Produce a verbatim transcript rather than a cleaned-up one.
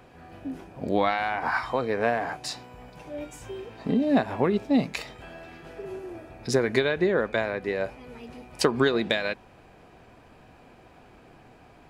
Wow, look at that. Can I see? Yeah, what do you think? Is that a good idea or a bad idea? It's a really bad idea.